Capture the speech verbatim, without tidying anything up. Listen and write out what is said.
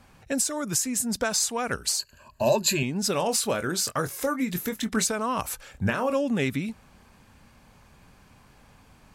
And so are the season's best sweaters. All jeans and all sweaters are thirty to fifty percent off, now at Old Navy.